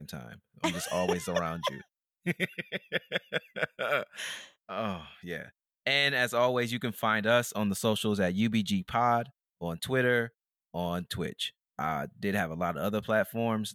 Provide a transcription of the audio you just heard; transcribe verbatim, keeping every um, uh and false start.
time. I'm just always around you. Oh, yeah. And as always, you can find us on the socials at U B G Pod, on Twitter, on Twitch. I did have a lot of other platforms